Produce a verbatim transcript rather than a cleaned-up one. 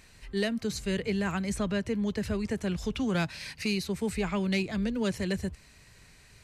لم تسفر إلا عن إصابات متفاوتة الخطورة في صفوف عوني أمن وثلاثة